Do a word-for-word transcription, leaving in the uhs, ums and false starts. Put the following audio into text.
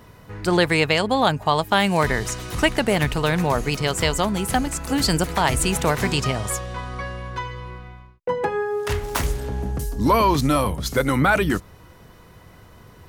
Delivery available on qualifying orders. Click the banner to learn more. Retail sales only. Some exclusions apply. See store for details. Lowe's knows that no matter your